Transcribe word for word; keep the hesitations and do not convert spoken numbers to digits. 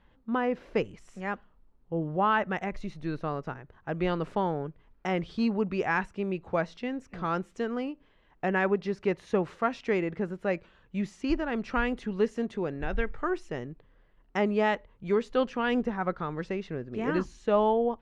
my face. Yep. Why? My ex used to do this all the time. I'd be on the phone and he would be asking me questions mm. constantly. And I would just get so frustrated because it's like, you see that I'm trying to listen to another person and yet you're still trying to have a conversation with me. Yeah. It is so